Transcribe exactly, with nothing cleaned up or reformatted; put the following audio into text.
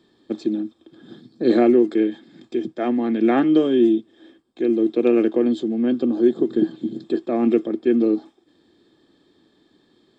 al final. Es algo que, que estamos anhelando y que el doctor Alarcón en su momento nos dijo que, que estaban repartiendo